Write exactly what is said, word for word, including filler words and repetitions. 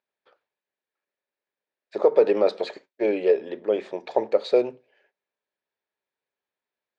C'est quoi pas des masses? Parce que, heu, il y a les blancs, ils font trente personnes.